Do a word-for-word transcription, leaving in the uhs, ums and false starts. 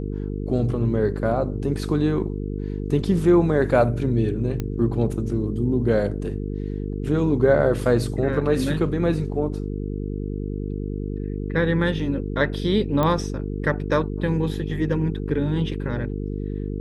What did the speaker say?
compra no mercado, tem que escolher, o- tem que ver o mercado primeiro, né? Por conta do, do lugar até. Vê o lugar, faz compra, Cara, mas fica ima- bem mais em conta. cara, imagina. Aqui, nossa, capital tem um custo de vida muito grande, cara.